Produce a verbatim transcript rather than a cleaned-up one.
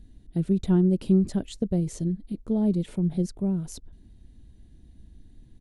Every time the king touched the basin, it glided from his grasp.